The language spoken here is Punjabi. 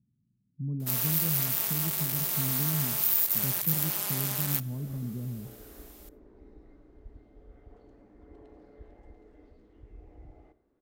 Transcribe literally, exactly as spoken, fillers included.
ਮੁਲਾਜ਼ਮ ਦੇ ਹਾਦਸੇ ਦੀ ਖਬਰ ਸੁਣਦਿਆਂ ਹੀ ਦਫ਼ਤਰ ਵਿੱਚ ਸੋਗ ਦਾ ਮਾਹੌਲ ਬਣ ਗਿਆ ਹੈ।